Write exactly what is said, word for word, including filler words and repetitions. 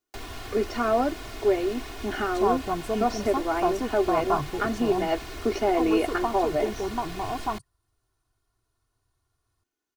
Bwytäwr, gweu, yng nghawl, dros hirwain, hywyn, anhunedd, pwllheli, anghofus.